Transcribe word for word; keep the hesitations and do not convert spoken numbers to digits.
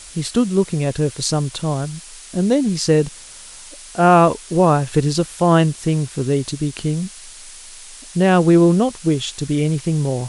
He stood looking at her for some time, and then he said, "Ah, wife, it is a fine thing for thee to be king. Now we will not wish to be anything more."